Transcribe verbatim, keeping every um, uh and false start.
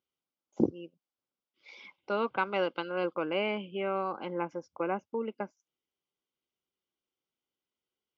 Sí, todo cambia, depende del colegio. En las escuelas públicas